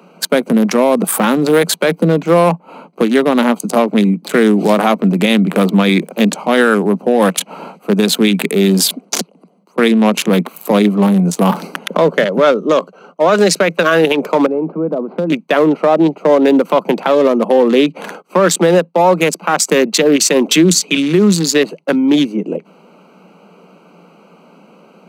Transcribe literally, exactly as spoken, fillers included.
expecting a draw. The fans are expecting a draw. But you're going to have to talk me through what happened again, because my entire report for this week is pretty much like five lines long. Okay, well, look, I wasn't expecting anything coming into it. I was fairly downtrodden, throwing in the fucking towel on the whole league. First minute, ball gets past to Jerry Saint Juice. He loses it immediately.